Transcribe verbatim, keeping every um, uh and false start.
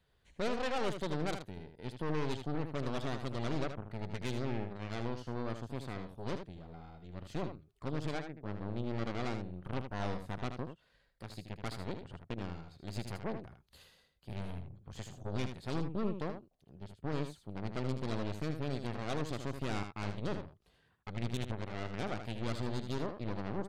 Pero el regalo es todo un arte. Esto lo descubres cuando vas avanzando en la vida, porque de pequeño los regalos solo lo asocias al juguete y a la diversión. ¿Cómo será que cuando a un niño le regalan ropa o zapatos, casi que pasa de ellos, apenas les echas cuenta? Que, pues esos juguetes. Hay un punto, después, fundamentalmente en la adolescencia, en el que el regalo se asocia al dinero. A mí no tiene por qué regalarme nada, que yo ya sé lo que quiero y lo que me gusta.